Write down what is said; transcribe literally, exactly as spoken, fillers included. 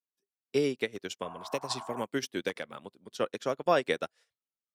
ei-kehitysvammainen. Tätä siis varmaan pystyy tekemään, mutta, mutta se on, eikö se ole aika vaikeaa